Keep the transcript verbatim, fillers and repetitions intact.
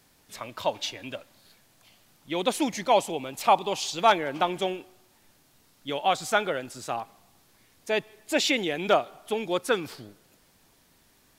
常靠前的。有的数据告诉我们，差不多十万个人当中，有二十三个人自杀。在这些年的中国政府